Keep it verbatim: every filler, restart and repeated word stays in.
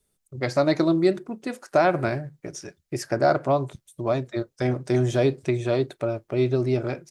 O gajo está naquele ambiente porque teve que estar, não é? Quer dizer, e se calhar, pronto, tudo bem, tem, tem, tem um jeito, tem jeito para, para ir ali a,